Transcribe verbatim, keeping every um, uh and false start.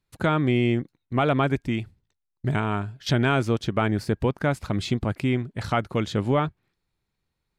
דווקא ממה למדתי מהשנה הזאת שבה אני עושה פודקאסט, חמישים פרקים, אחד כל שבוע.